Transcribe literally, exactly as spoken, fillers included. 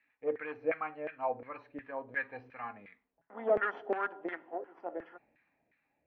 е преземање на обврските од двете страни. We underscored the importance of